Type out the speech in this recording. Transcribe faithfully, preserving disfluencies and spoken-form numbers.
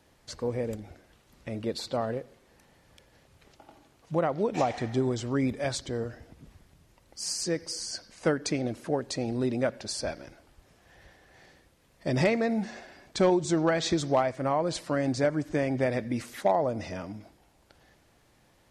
Let's go ahead and, and get started. What I would like to do is read Esther six, thirteen, and fourteen, leading up to seven. And Haman told Zeresh, his wife, and all his friends everything that had befallen him